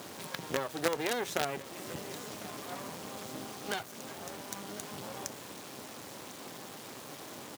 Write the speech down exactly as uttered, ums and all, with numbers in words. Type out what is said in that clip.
Now if we go to the other side, nothing.